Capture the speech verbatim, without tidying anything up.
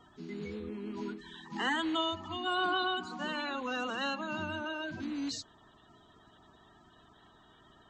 and no clouds there will ever be.